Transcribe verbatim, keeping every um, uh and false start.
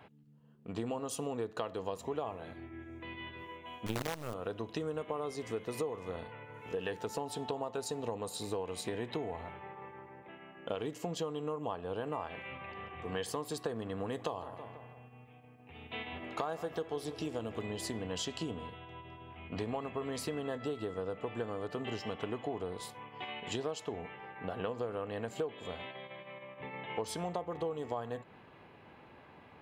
Ndihmon në sëmundjet kardiovaskulare. Ndihmon në reduktimin e parazitëve të zorëve dhe lehtëson simptomat e sindromës së zorës së irrituar. Rrit funksionin normal renal, përmirëson sistemin imunitar. Ka efekte pozitive në përmirësimin e shikimit. Ndihmon në përmirësimin e djegjeve dhe problemeve të ndryshme të lëkurës. Gjithashtu, ndalon dhe rënien e flokëve. Por si mund ta përdorni vajin e